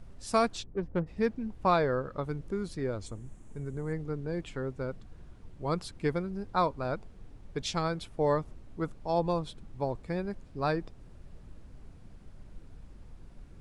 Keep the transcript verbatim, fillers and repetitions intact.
Such is the hidden fire of enthusiasm in the New England nature that, once given an outlet, it shines forth with almost volcanic light